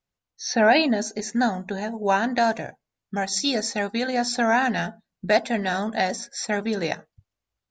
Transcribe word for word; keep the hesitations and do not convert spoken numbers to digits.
Serranus is known to have one daughter, Marcia Servilia Serrana, better known as Servilia.